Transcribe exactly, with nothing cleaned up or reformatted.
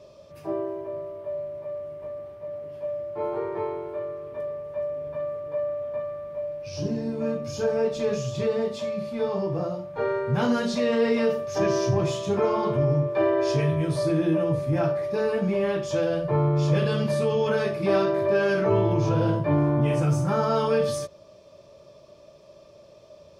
Żyły przecież dzieci Hioba na nadzieję w przyszłość rodu. Siedmiu synów jak te miecze, siedem córek jak te róże, nie zaznały w